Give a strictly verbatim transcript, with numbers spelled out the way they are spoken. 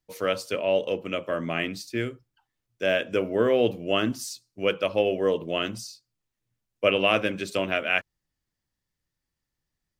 for us to all open up our minds to, that the world wants what the whole world wants, but a lot of them just don't have access